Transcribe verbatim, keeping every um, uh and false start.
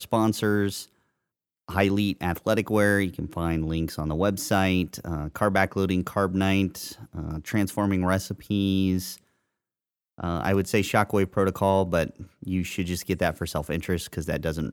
sponsors, High-Elite Athletic Wear. You can find links on the website. Uh, Carb Backloading, Carb Night, uh, Transforming Recipes. Uh, I would say Shockwave Protocol, but you should just get that for self-interest because that doesn't